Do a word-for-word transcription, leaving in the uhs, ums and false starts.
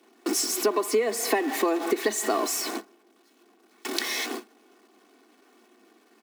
strabasiøs ferd for de fleste av oss.